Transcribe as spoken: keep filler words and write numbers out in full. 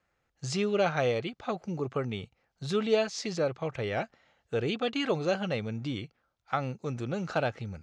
जिउराहायारि फावखुंगुरफोरनि जुलियास सिजार फावथाया ओरैबादि रंजाहोनायमोन दि आं उन्दुनो ओंखाराखैमोन।